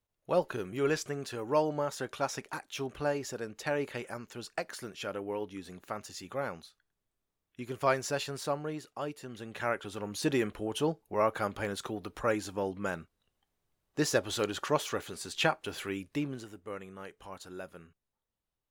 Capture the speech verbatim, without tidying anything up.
Welcome, you're listening to a Rolemaster Classic actual play set in Terry K. Anthra's excellent Shadow World using Fantasy Grounds. You can find session summaries, items and characters on Obsidian Portal, where our campaign is called The Praise of Old Men. This episode is cross-referenced as Chapter three, Demons of the Burning Night, Part eleven.